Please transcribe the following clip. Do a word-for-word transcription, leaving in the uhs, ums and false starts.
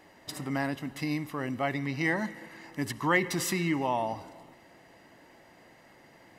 to the management team for inviting me here. It's great to see you all.